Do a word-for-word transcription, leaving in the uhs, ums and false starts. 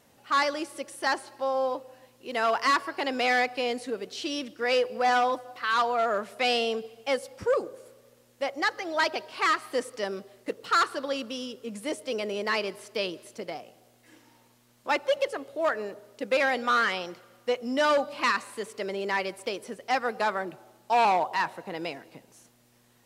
highly successful, you know, African Americans who have achieved great wealth, power, or fame as proof that nothing like a caste system could possibly be existing in the United States today. Well, I think it's important to bear in mind that no caste system in the United States has ever governed all African Americans.